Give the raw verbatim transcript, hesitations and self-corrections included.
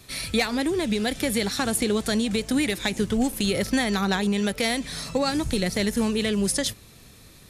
يعملون بمركز الحرس الوطني بتويرف، حيث توفي اثنان على عين المكان ونقل ثالثهم إلى المستشفى.